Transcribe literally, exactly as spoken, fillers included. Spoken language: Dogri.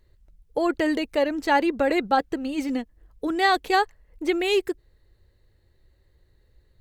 होटल दे कर्मचारी बड़े बदतमीज न। उ'न्नै आखेआ जे में इक